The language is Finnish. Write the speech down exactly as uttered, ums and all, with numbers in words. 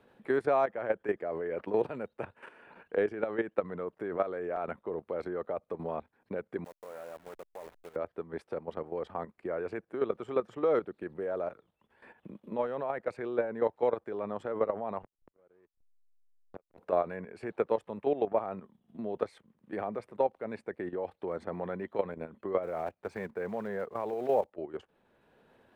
Kyllä se aika heti kävi, että luulen, että ei siinä viittä minuuttia väliin jäänyt, kun rupesin jo katsomaan nettimotoja ja muita palveluja, että mistä semmoisen voisi hankkia. Ja sitten yllätys, yllätys löytyikin vielä. Noi on aika silleen jo kortilla, ne on sen verran vanhoja. Niin sitten tuosta on tullut vähän muuten ihan tästä Top Ganistakin johtuen semmoinen ikoninen pyörä, että siitä ei moni halua luopua, jos